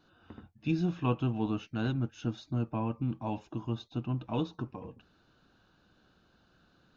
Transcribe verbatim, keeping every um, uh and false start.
Diese Flotte wurde schnell mit Schiffsneubauten aufgerüstet und ausgebaut.